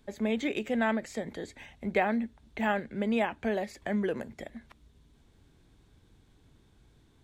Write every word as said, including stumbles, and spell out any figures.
as major economic centers in downtown Minneapolis and Bloomington.